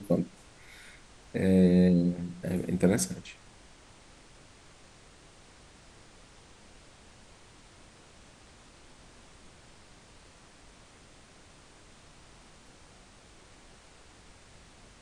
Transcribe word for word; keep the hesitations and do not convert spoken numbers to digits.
É, é interessante.